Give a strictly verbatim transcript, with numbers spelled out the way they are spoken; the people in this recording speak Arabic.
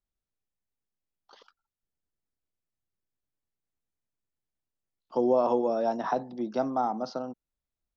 هو هو يعني حد بيجمع مثلا